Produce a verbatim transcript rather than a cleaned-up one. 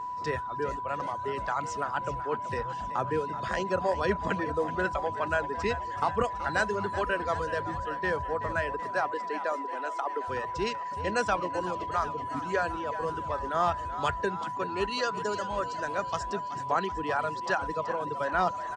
அப்படியே வந்து பண்ணா நம்ம அப்படியே டான்ஸ்லாம் ஆட்டம் போட்டு அப்படியே வந்து பயங்கரமாக வைப் பண்ணியிருந்தோம். உண்மையிலே செம்ம பண்ணா இருந்துச்சு. அப்புறம் அண்ணாந்து வந்து ஃபோட்டோ எடுக்காமல் இருந்தேன் அப்படின்னு சொல்லிட்டு ஃபோட்டோலாம் எடுத்துட்டு அப்படியே ஸ்ட்ரைட்டாக வந்து பார்த்தீங்கன்னா சாப்பிட போயாச்சு. என்ன சாப்பிட போகணும் வந்து போனால் அங்கே பிரியாணி, அப்புறம் வந்து பார்த்தீங்கன்னா மட்டன், சிக்கன் நிறைய விதவிதமாக வச்சுருந்தாங்க. ஃபஸ்ட்டு பானிபூரி ஆரம்பிச்சுட்டு அதுக்கப்புறம் வந்து பார்த்தீங்கன்னா